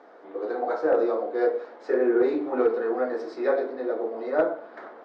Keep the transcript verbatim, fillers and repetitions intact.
Y lo que tenemos que hacer, digamos, que ser el vehículo entre una necesidad que tiene la comunidad